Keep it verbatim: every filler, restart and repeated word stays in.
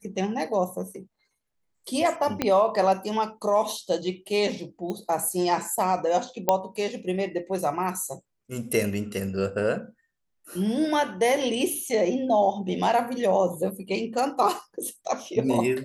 que tem um negócio assim. Que a tapioca, ela tem uma crosta de queijo assim, assada. Eu acho que bota o queijo primeiro, depois a massa. Entendo, entendo. Uhum. Uma delícia enorme, maravilhosa. Eu fiquei encantada com essa tapioca. Meu